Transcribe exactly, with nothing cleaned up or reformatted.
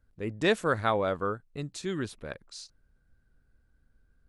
They differ, however, in two respects.